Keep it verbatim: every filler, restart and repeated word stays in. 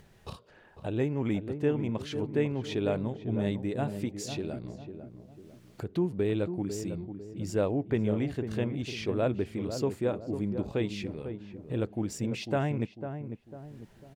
עלינו להיפטר ממחשבותינו שלנו ומהידיעה פיקס שלנו. כתוב באל הקולסים, היזהרו פן יוליך אתכם איש שולל בפילוסופיה ובמדוכי שבר. אל הקולסים שתיים